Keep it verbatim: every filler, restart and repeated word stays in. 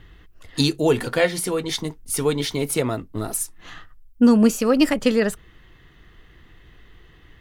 И, Оль, какая же сегодняшняя, сегодняшняя тема у нас? Ну, мы сегодня хотели рассказать